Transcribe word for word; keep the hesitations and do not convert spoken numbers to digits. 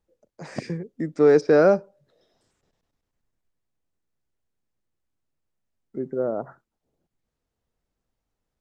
Então essa é a letra A.